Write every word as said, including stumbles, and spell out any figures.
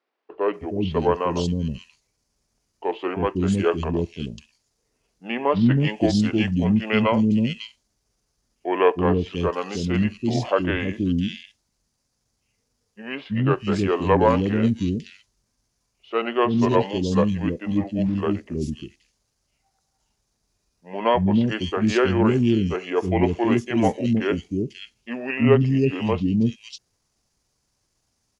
ka taa jogo sabanan na k'a sɔrɔ i ma teliya kalan n'i ma segin kɔ bi n'i kɔntinena o la ka na ni seli to hakɛ ye i b'i sigi ka tahiya laban kɛ sani ka salamu fila i bɛ dendurugu fila de kɛ munna parce que tahiya yɔrɔ in tahiya fɔlɔfɔlɔ e ma o kɛ i wulila k'i jɔ i ma sigi